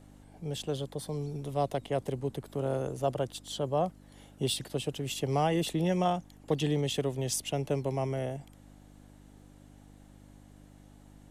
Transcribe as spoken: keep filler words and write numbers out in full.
Myślę, że to są dwa takie atrybuty, które zabrać trzeba, jeśli ktoś oczywiście ma. Jeśli nie ma, podzielimy się również sprzętem, bo mamy